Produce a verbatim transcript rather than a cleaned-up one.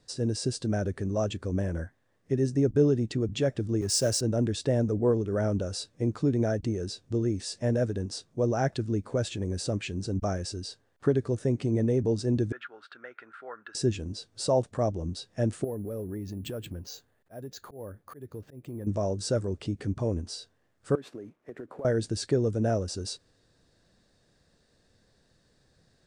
in a systematic and logical manner. It is the ability to objectively assess and understand the world around us, including ideas, beliefs, and evidence, while actively questioning assumptions and biases. Critical thinking enables individuals to make informed decisions, solve problems, and form well-reasoned judgments. At its core, critical thinking involves several key components. Firstly, it requires the skill of analysis.